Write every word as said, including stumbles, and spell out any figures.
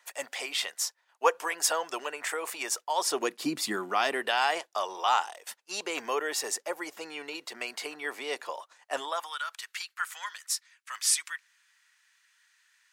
and patience. What brings home the winning trophy is also what keeps your ride or die alive. eBay Motors has everything you need to maintain your vehicle and level it up to peak performance. From super